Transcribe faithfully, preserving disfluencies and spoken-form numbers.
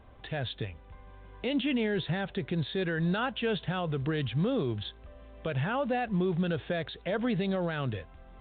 testing. Engineers have to consider not just how the bridge moves, but how that movement affects everything around it.